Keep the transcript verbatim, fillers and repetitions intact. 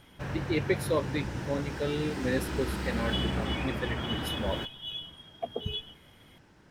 The apex of the conical meniscus cannot become infinitely small.